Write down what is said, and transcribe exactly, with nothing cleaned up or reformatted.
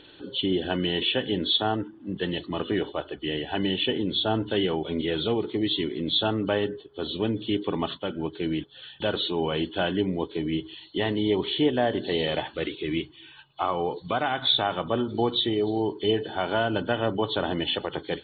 چې همیشه انسان د نیکمرغیو خواته بیایي، همیشه انسان ته یو انګیزه ورکوي چې انسان باید په ژوند کې پرمختګ وکوي، درس ووایي، تعلیم وکوي، یعنی یو ښې لارې ته یې رهبري کوي. او برعکس هغه بل بوت چې و ایډ هغه له دغه بوت سره همیشه په ټکر